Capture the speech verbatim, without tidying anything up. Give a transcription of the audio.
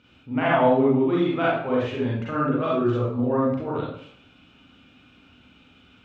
Now we will leave that question and turn to others of more importance.